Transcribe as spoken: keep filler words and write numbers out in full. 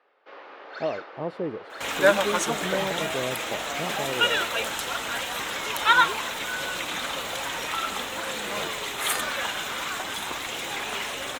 Alright, I'll say this. 내가 다 가서 not a bad spot. Not bad at all.